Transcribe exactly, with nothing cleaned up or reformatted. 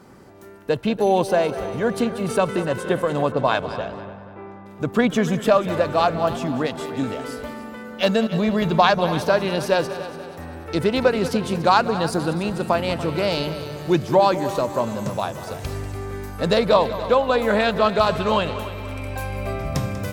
That people will say, you're teaching something that's different than what the Bible says. The preachers who tell you that God wants you rich do this. And then we read the Bible and we study and it says, if anybody is teaching godliness as a means of financial gain, withdraw yourself from them, the Bible says. And they go, don't lay your hands on God's anointed.